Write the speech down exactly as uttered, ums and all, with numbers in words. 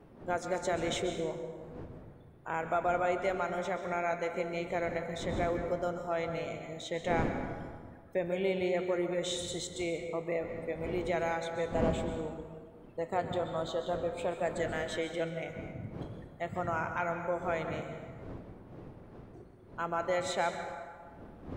গাছগাছালি শুধু। আর বাবার বাড়িতে মানুষ আপনারা দেখেননি, কারণ সেটা উদ্বোধন হয়নি, সেটা ফ্যামিলি নিয়ে পরিবেশ সৃষ্টি হবে। ফ্যামিলি যারা আসবে তারা শুধু দেখার জন্য, সেটা ব্যবসার কাজে না, সেই জন্যে এখনও আরম্ভ হয়নি। আমাদের সব